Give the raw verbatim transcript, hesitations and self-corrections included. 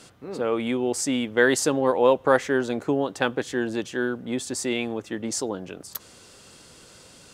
Mm. So you will see very similar oil pressures and coolant temperatures that you're used to seeing with your diesel engines.